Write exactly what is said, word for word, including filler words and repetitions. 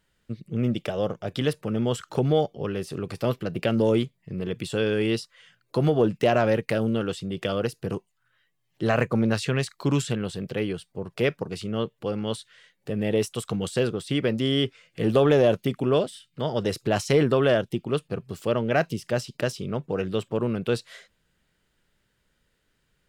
un indicador. Aquí les ponemos cómo, o les, lo que estamos platicando hoy, en el episodio de hoy, es cómo voltear a ver cada uno de los indicadores, pero la recomendación es crúcenlos entre ellos. ¿Por qué? Porque si no podemos tener estos como sesgos. Sí, vendí el doble de artículos, ¿no? O desplacé el doble de artículos, pero pues fueron gratis, casi, casi, ¿no? Por el dos por uno. Entonces,